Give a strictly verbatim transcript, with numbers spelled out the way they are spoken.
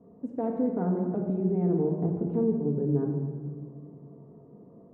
as factory farmers abuse animals and put chemicals in them.